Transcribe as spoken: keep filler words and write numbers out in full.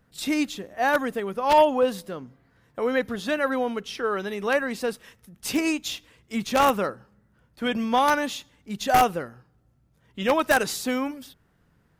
Teach everything with all wisdom, that we may present everyone mature. And then he later he says, to teach each other, to admonish each other. You know what that assumes?